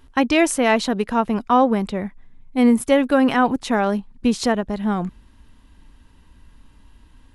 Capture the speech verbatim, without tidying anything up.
I dare say I shall be coughing all winter, and instead of going out with Charlie, be shut up at home.